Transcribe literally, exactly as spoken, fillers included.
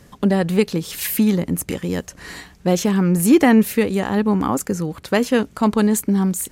Und er hat wirklich viele inspiriert. Welche haben Sie denn für Ihr Album ausgesucht? Welche Komponisten haben es